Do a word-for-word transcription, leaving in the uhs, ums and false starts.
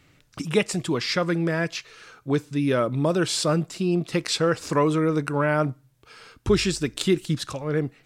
He gets into a shoving match with the uh, mother-son team, takes her, throws her to the ground, pushes the kid, keeps calling him